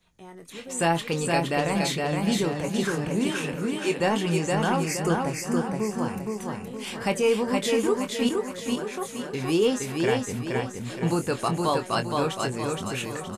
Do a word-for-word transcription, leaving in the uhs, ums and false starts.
Сашка никогда раньше не видел таких рыжих и даже не знал, что такое бывает. Хотя его лучший друг весь в крапин-крапин, будто попал под дождь звезд.